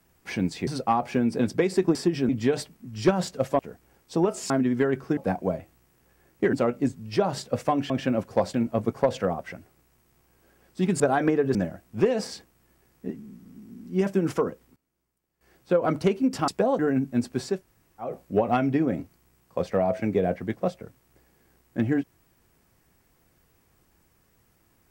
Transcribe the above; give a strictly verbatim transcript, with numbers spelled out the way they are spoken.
options here. This is options, and it's basically decision just just a function. So let's time to be very clear that way. Here is just a function of cluster of the cluster option. So you can say that I made it in there. This, you have to infer it. So I'm taking time to spell it and, and specific out what I'm doing. Cluster option, get attribute cluster. And here's